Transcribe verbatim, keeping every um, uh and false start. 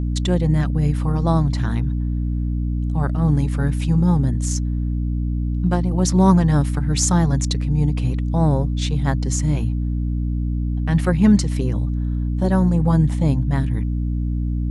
stood in that way for a long time, or only for a few moments, but it was long enough for her silence to communicate all she had to say, and for him to feel that only one thing mattered.